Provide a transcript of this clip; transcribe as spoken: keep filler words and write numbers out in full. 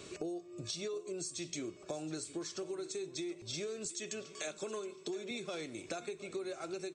ও Jio institute. Congress প্রশ্ন করেছে যে জিও ইনস্টিটিউট এখনোই তৈরি হয়নি, তাকে কি করে আগে থেকে